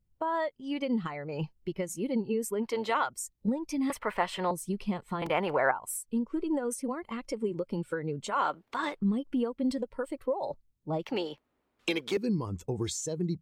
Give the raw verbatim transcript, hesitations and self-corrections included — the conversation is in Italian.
But you didn't hire me because you didn't use LinkedIn Jobs. LinkedIn has professionals you can't find anywhere else, including those who aren't actively looking for a new job, but might be open to the perfect role, like me. In a given month, over seventy